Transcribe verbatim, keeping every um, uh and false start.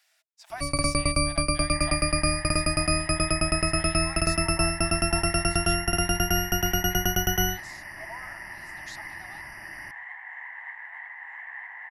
Suffice it to say, it's been a very tough week for